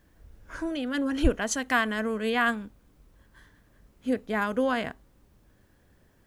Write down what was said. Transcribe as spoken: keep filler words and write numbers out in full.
พรุ่งนี้มันวันหยุดราชการนะรู้หรือยังหยุดยาวด้วยอ่ะ